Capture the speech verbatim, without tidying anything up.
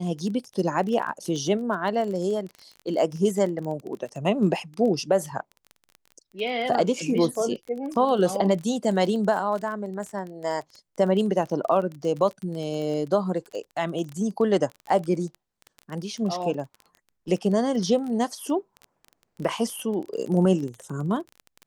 هاجيبِك تلعبي ع في الgym على اللي هي ال الأجهزة اللي موجودة تمام، ما باحبوش بازهق. ياه! ما فقالت لي بتحبيش خالص بُصّي كده؟ خالص أنا آه. ادّيني تمارين بقى أقعد أعمل مثلًا تمارين بتاعة الأرض، بطن، ضهرِك، أ اعم ادّيني كل ده، أجري، ما عنديش آه. مشكلة. لكن أنا الgym نَفْسه باحسّه مُمِل، فاهمة؟